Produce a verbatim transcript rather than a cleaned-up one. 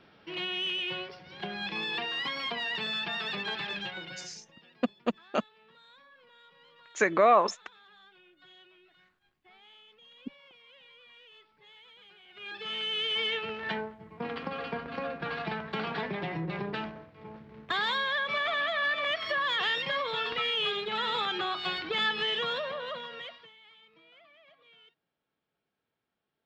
Você gosta?